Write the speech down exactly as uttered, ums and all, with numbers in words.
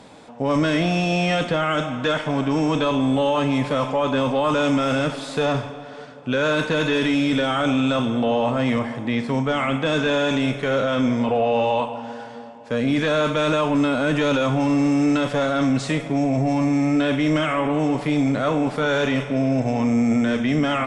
ومن يتعد حدود الله فقد ظلم نفسه لا تدري لعل الله يحدث بعد ذلك أمرا فإذا بلغن أجلهن فأمسكوهن بمعروف أو فارقوهن بمعروف